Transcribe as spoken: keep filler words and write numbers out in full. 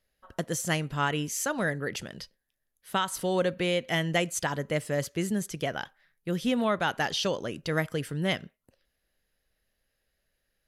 at the same party somewhere in Richmond. Fast forward a bit and they'd started their first business together. You'll hear more about that shortly, directly from them.